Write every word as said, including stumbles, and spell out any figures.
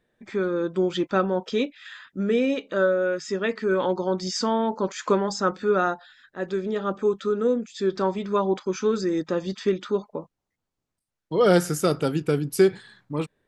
que dont j'ai pas manqué, mais euh, c'est vrai que en grandissant, quand tu commences un peu à à devenir un peu autonome, tu as envie de voir autre chose et t'as vite fait le tour, quoi. Ouais, c'est ça, t'as vite, t'as vite, tu sais. Moi,